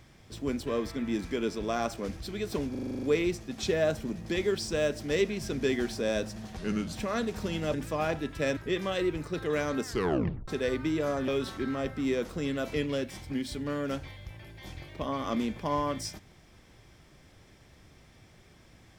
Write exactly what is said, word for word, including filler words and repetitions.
This wind swell is going to be as good as the last one. So we get some waist to chest with bigger sets, maybe some bigger sets. And it's trying to clean up in five to ten. It might even click around to seven today. Beyond those, it might be uh, cleaning up inlets, New Smyrna, Pon- I mean Ponce.